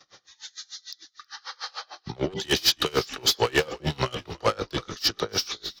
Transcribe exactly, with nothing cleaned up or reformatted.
Ну вот я считаю, что своя умная, тупая. Ты как считаешь?